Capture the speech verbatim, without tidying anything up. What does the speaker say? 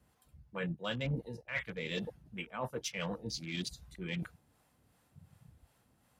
When blending is activated, the alpha channel is used to increase.